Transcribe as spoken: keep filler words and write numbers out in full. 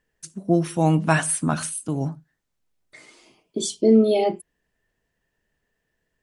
Berufung, was machst du? Ich bin jetzt